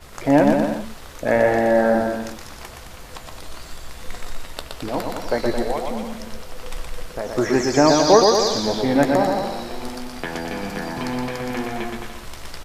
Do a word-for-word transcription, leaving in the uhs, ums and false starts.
can. And no, thank you for watching. I appreciate the channel support, and we'll see you next time.